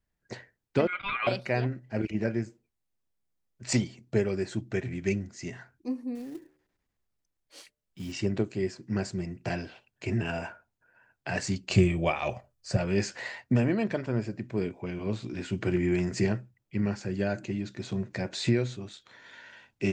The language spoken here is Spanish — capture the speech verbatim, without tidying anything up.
Todos Estrategia. abarcan habilidades, sí, pero de supervivencia. Ujú. Y siento que es más mental que nada. Así que, wow, ¿sabes? A mí me encantan ese tipo de juegos de supervivencia y más allá aquellos que son capciosos.